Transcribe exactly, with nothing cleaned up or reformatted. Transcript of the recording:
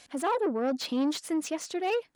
Has all the world changed since yesterday?